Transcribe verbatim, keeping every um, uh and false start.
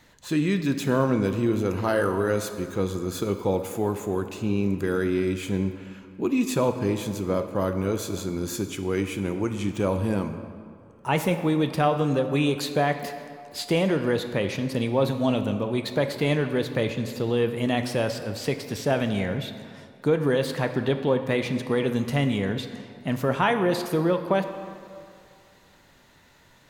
So you determined that he was at higher risk because of the so-called four fourteen variation. What do you tell patients about prognosis in this situation, and what did you tell him? I think we would tell them that we expect standard risk patients, and he wasn't one of them, but we expect standard risk patients to live in excess of six to seven years. Good risk, hyperdiploid patients greater than ten years. And for high risk, the real question